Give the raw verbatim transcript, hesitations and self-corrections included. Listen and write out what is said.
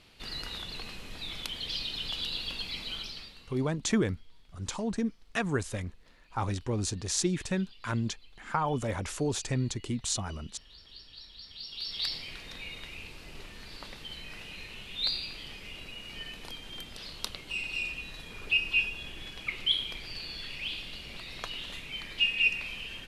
So he went to him and told him everything, how his brothers had deceived him and how they had forced him to keep silent.